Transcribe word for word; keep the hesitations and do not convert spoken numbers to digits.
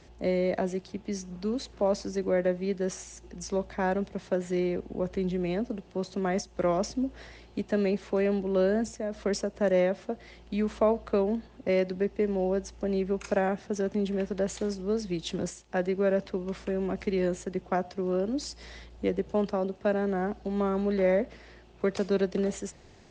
É, as equipes dos postos de guarda-vidas deslocaram para fazer o atendimento do posto mais próximo, e também foi a ambulância, a força-tarefa e o Falcão é, do B P Moa disponível para fazer o atendimento dessas duas vítimas. A de Guaratuba foi uma criança de quatro anos e a de Pontal do Paraná, uma mulher portadora de necessidade.